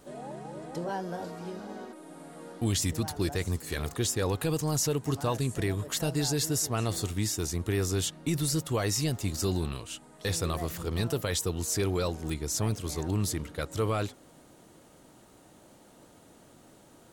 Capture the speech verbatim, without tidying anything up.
Do I love you? O Instituto Politécnico de Viana do Castelo acaba de lançar o portal de emprego que está desde esta semana ao serviço das empresas e dos atuais e antigos alunos. Esta nova ferramenta vai estabelecer o elo de ligação entre os alunos e o mercado de trabalho,